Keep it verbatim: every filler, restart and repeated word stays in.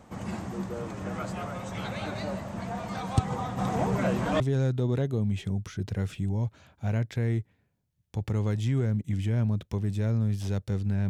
Wiele dobrego mi się przytrafiło, a raczej poprowadziłem i wziąłem odpowiedzialność za pewne